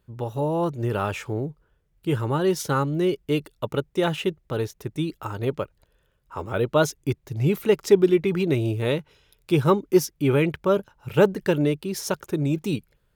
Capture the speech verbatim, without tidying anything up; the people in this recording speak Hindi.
बहुत निराश हूँ कि हमारे सामने एक अप्रत्याशित परिस्थिति आने पर हमारे पास इतनी फ़्लेक्सिबिलिटी भी नहीं है कि हम इस इवेंट पर रद्द करने की सख्त नीति